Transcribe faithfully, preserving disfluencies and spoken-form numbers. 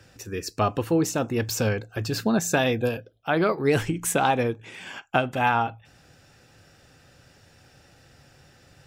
to this. But before we start the episode, I just want to say that I got really excited about